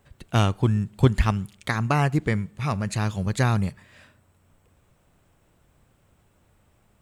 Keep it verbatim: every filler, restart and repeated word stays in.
เอ่อคุณคุณทำการบ้านที่เป็นพระบัญชาของพระเจ้าเนี่ย